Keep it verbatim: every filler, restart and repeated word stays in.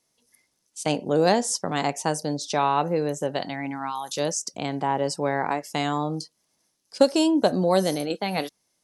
Saint Louis for my ex-husband's job, who is a veterinary neurologist. And that is where I found cooking. But more than anything, I just